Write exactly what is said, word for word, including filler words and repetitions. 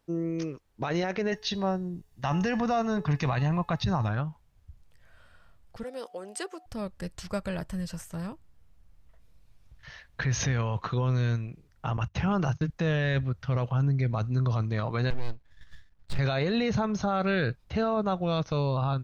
음, 많이 하긴 했지만 남들보다는 그렇게 많이 한 것 같진 않아요. 그러면 언제부터 이렇게 두각을 나타내셨어요? 글쎄요, 그거는 아마 태어났을 때부터라고 하는 게 맞는 것 같네요. 왜냐면 제가 일, 이, 삼, 사를 태어나고 나서 한